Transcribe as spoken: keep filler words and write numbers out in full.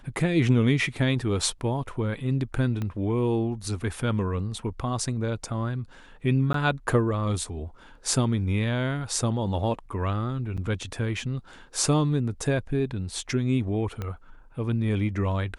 Occasionally she came to a spot where independent worlds of ephemerans were passing their time in mad carousal, some in the air, some on the hot ground and vegetation, some in the tepid and stringy water of a nearly dried